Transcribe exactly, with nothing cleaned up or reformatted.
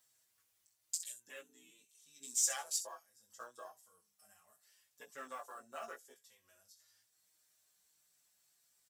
and then the heating satisfies and turns off for an hour, then turns off for another fifteen minutes.